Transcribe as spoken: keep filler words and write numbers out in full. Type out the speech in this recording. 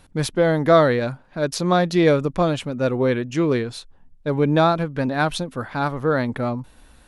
Miss Berengaria had some idea of the punishment that awaited Julius, and would not have been absent for half of her income.